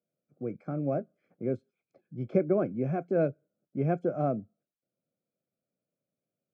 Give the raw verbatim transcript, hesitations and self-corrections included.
wait, con what? He goes, you kept going. You have to, you have to, um,